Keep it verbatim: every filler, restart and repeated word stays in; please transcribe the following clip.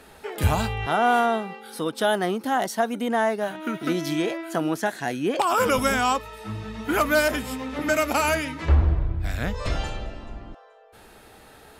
क्या? हाँ, सोचा नहीं था ऐसा भी दिन आएगा। लीजिए समोसा खाइए। पागल हो गए आप? रमेश मेरा भाई है?